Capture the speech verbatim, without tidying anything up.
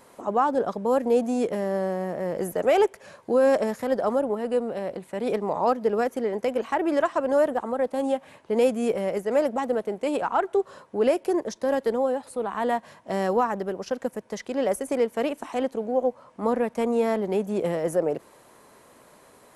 بعض الأخبار نادي الزمالك وخالد قمر مهاجم الفريق المعار دلوقتي للإنتاج الحربي اللي رحب ان هو يرجع مرة تانية لنادي الزمالك بعد ما تنتهي إعارته، ولكن اشترط ان هو يحصل على وعد بالمشاركة في التشكيل الأساسي للفريق في حالة رجوعه مرة تانية لنادي الزمالك.